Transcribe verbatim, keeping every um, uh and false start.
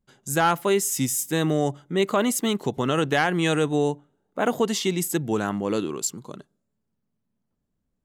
ضعفای سیستم و مکانیسم این کوپونا رو در میاره و برای خودش یه لیست بلند بالا درست میکنه.